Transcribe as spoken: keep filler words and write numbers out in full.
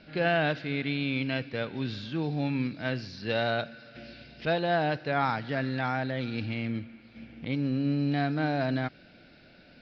الكافرين تؤزهم أزا فلا تعجل عليهم إنما نعلم